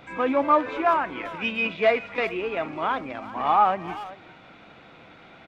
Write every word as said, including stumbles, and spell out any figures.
Твое молчание. Приезжай скорее, Маня, Маня.